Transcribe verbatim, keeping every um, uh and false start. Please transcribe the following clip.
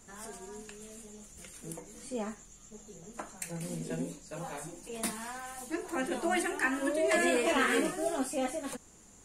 Gì à? Nó khỏi cho tôi trong cắn luôn chứ gì. Cái này cứ nó xe sẽ là